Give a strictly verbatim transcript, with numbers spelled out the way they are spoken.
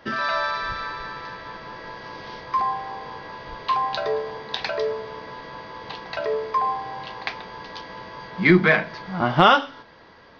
You bet. Uh-huh.